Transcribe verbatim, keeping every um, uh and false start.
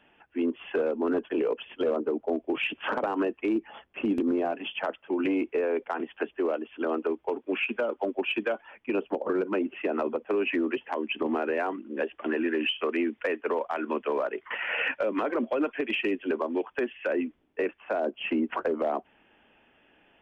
ვინც მონაწილეობს ლევანდელ კონკურსში. ცხრამეტი ფილმი არის ჩართული კანის ფესტივალის ლევანდელ კონკურსში და კონკურსში და კინოს მოყოლელებმა იციან ალბათ რომ ჟიურის თავმჯდომარეა ესპანელი რეჟისორი პედრო ალმოდოვარი. მაგრამ ყველაფერი შეიძლება მოხდეს აი ერთ საათში იწყება